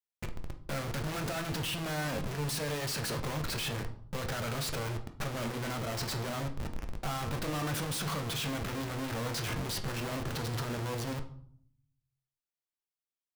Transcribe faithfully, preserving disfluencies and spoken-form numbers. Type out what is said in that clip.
Tak momentálně točíme druhou sérii Sex O'Clock, což je velká radost, to je první oblíbená práce, co dělám. A potom máme film Sucho, což je moje první hlavní role, což vůbec prožívám, protože jsem toho nervózní.